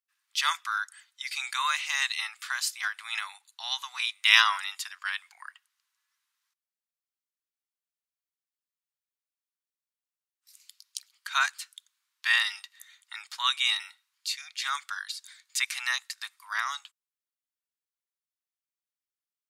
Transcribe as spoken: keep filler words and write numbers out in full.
jumper, you can go ahead and press the Arduino all the way down into the breadboard. Cut, bend, and plug in two jumpers to connect the ground